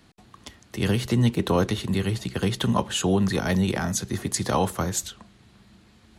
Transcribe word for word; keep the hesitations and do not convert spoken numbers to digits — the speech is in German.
Die Richtlinie geht deutlich in die richtige Richtung, obschon sie einige ernste Defizite aufweist.